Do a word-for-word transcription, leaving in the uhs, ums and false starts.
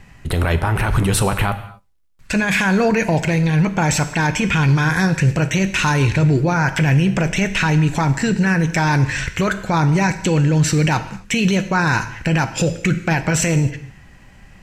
อย่างไรบ้างครับคุณยศวัฒน์ครับธนาคารโลกได้ออกรายงานเมื่อปลายสัปดาห์ที่ผ่านมาอ้างถึงประเทศไทยระบุว่าขณะนี้ประเทศไทยมีความคืบหน้าในการลดความยากจนลงสู่ระดับที่เรียกว่าระดับ หกจุดแปดเปอร์เซ็นต์